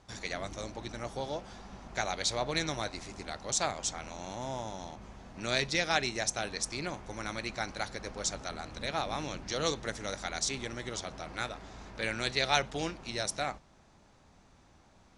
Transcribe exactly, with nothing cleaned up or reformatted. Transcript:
es que ya ha avanzado un poquito en el juego, cada vez se va poniendo más difícil la cosa. O sea, no... No es llegar y ya está el destino, como en American Truck que te puedes saltar la entrega, vamos. Yo lo prefiero dejar así, yo no me quiero saltar nada. Pero no es llegar, pum, y ya está.